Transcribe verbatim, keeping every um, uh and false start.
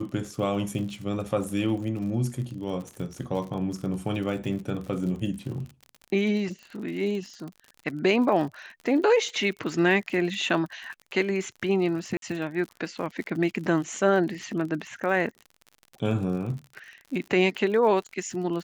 o pessoal incentivando a fazer ouvindo música que gosta. Você coloca uma música no fone e vai tentando fazer no ritmo. Isso, isso. É bem bom. Tem dois tipos, né, que eles chamam aquele spinning, não sei se você já viu, que o pessoal fica meio que dançando em cima da bicicleta. Aham. E tem aquele outro que simula